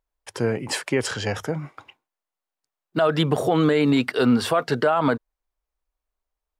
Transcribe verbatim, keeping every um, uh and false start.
heeft uh, iets verkeerds gezegd, hè? Nou, die begon, meen ik, een zwarte dame